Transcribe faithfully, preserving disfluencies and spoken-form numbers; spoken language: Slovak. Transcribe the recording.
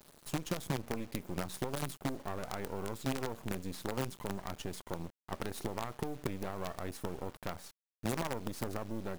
súčasnú politiku na Slovensku, ale aj o rozdieloch medzi Slovenskom a Českom a pre Slovákov pridáva aj svoj odkaz. Nemalo by sa zabúdať